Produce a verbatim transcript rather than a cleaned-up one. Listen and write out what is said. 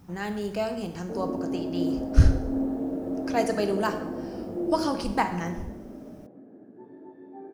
หน้านี้แกก็เห็นทำตัวปกติดีใครจะไปรู้ล่ะว่าเขาคิดแบบนั้น